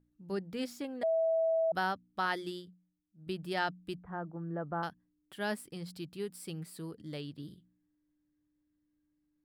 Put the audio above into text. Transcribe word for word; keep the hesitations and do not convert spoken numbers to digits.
ꯕꯨꯗꯙꯤꯁꯠꯁꯤꯡꯅ ꯄꯥꯂꯤ ꯕꯤꯗ꯭ꯌꯥꯄꯤꯊꯒꯨꯝꯂꯕ ꯇ꯭ꯔꯁꯠ ꯏꯟꯁꯇꯤꯇ꯭ꯌꯨꯠꯁꯤꯡꯁꯨ ꯂꯩꯔꯤ꯫